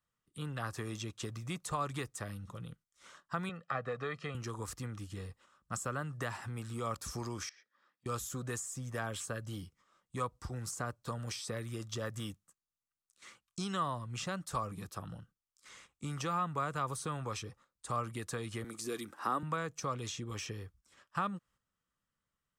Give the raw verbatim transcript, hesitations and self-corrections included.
این نتایجی که دیدی تارگت تعیین کنیم. همین عددهایی که اینجا گفتیم دیگه، مثلا ده میلیارد فروش یا سود سی درصدی یا پانصد تا مشتری جدید، اینا میشن تارگت همون. اینجا هم باید حواسمون باشه تارگت هایی که میگذاریم هم باید چالشی باشه، هم